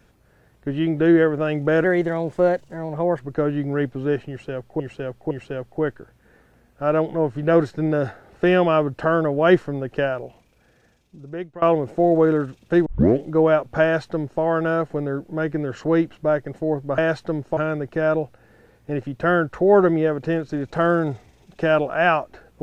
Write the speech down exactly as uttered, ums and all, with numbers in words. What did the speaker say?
because you can do everything better either on foot or on a horse, because you can reposition yourself, yourself, yourself quicker. I don't know if you noticed in the film, I would turn away from the cattle. The big problem with four-wheelers, people won't go out past them far enough when they're making their sweeps back and forth past them behind the cattle. And if you turn toward them, you have a tendency to turn cattle out